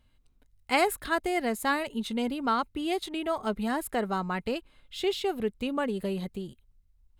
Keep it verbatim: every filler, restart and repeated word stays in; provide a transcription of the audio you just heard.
S ખાતે રસાયણ ઇજનેરીમાં પીએચડીનો અભ્યાસ કરવા માટે શિષ્યવૃત્તિ મળી ગઈ હતી.